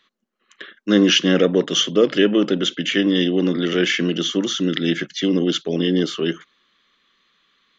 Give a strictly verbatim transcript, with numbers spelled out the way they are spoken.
Нынешняя работа Суда требует обеспечения его надлежащими ресурсами для эффективного исполнения своих функций.